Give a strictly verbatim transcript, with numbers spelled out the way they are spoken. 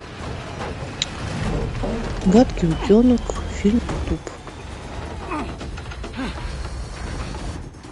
Гадкий утенок, фильм ютуб.